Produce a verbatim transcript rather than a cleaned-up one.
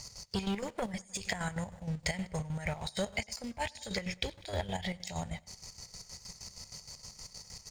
Il lupo messicano, un tempo numeroso, è scomparso del tutto dalla regione.